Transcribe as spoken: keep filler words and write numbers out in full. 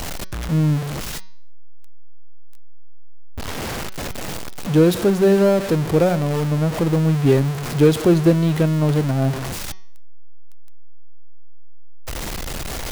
Yo después de esa temporada no, no me acuerdo muy bien. Yo después de Negan no sé nada.